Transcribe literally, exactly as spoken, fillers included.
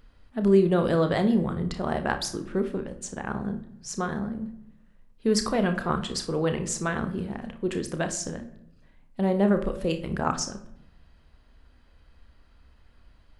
"I believe no ill of anyone until I have absolute proof of it," said Alan, smiling. He was quite unconscious what a winning smile he had, which was the best of it. "And I never put faith in gossip."